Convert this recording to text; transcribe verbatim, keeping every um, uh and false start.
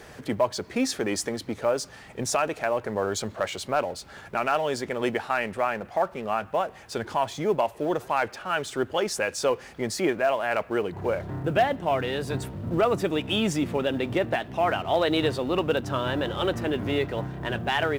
fifty bucks a piece for these things because inside the catalytic converter are some precious metals. Now, not only is it going to leave you high and dry in the parking lot, but it's going to cost you about four to five times to replace that. So you can see that that'll add up really quick. The bad part is it's relatively easy for them to get that part out. All they need is a little bit of time, an unattended vehicle, and a battery